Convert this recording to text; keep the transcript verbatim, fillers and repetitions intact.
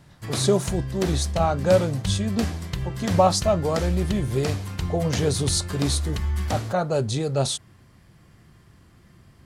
O seu futuro está garantido, o que basta agora ele viver com Jesus Cristo a cada dia da sua vida.